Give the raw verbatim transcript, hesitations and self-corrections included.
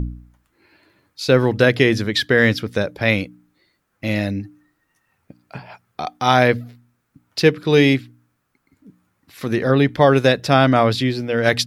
several decades of experience with that paint. And I typically, for the early part of that time, I was using their X